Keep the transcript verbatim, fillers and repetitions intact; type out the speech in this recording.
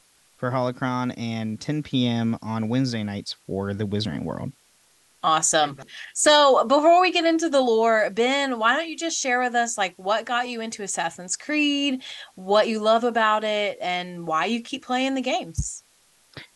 for Holocron and ten p.m. on Wednesday nights for the Wizarding World. Awesome. So before we get into the lore, Ben, why don't you just share with us like what got you into Assassin's Creed, what you love about it, and why you keep playing the games?